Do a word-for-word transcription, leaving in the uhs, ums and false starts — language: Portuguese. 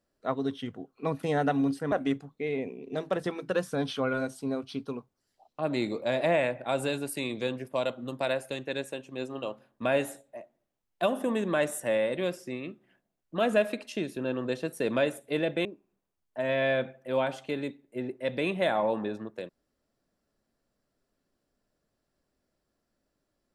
algo do tipo. Não tem nada muito sem saber, porque não me pareceu muito interessante olhando assim, né, o título. Amigo, é, é, às vezes assim, vendo de fora não parece tão interessante mesmo, não. Mas é, é um filme mais sério, assim, mas é fictício, né? Não deixa de ser. Mas ele é bem. É, eu acho que ele, ele é bem real ao mesmo tempo.